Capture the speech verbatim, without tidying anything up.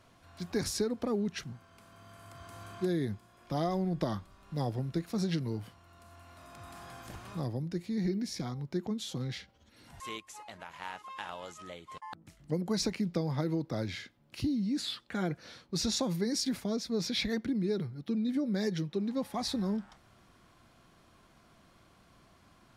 de terceiro para último. E aí? Tá ou não tá? Não, vamos ter que fazer de novo. Não, vamos ter que reiniciar, não tem condições. Six and a half hours later. Vamos com esse aqui então, High Voltage. Que isso, cara? Você só vence de fase se você chegar em primeiro. Eu tô no nível médio, não tô no nível fácil não.